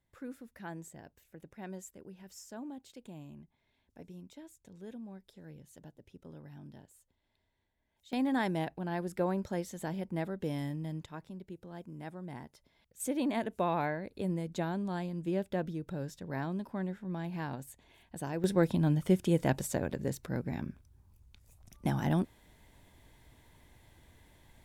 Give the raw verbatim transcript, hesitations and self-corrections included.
proof of concept for the premise that we have so much to gain by being just a little more curious about the people around us. Shane and I met when I was going places I had never been and talking to people I'd never met, sitting at a bar in the John Lyon V F W post around the corner from my house as I was working on the fiftieth episode of this program. Now, I don't